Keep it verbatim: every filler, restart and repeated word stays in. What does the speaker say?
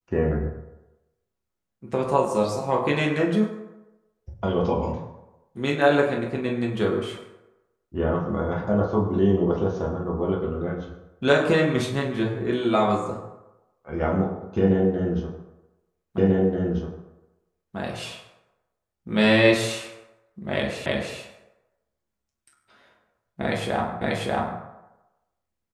كامل. انت بتهزر صح؟ هو كيني النينجا؟ ايوه طبعا. مين قال لك ان كيني النينجا يا باشا؟ يا عم انا توب لين وبتلسع منه بقول لك انه نينجا. لا كيني مش نينجا، ايه العبث ده؟ يا عم كينين نينجا. كينين نينجا. ماشي ماشي ماشي ماشي ماشي يا عم، ماشي يا عم.